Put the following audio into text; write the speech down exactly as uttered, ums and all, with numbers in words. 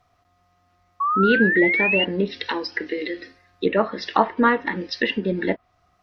Nebenblätter werden nicht ausgebildet, jedoch ist oftmals eine zwischen den Blättern